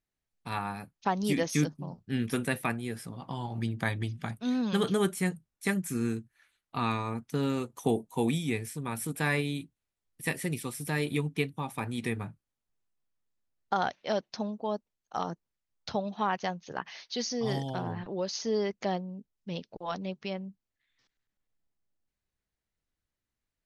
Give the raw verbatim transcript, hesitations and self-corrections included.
啊，翻译的就就时候，嗯，正在翻译的时候，哦，明白明白。那么嗯。那么这样这样子啊，这口口译员是吗？是在像像你说是在用电话翻译对吗？呃呃，通过呃通话这样子啦，就是呃，哦我是跟美国那边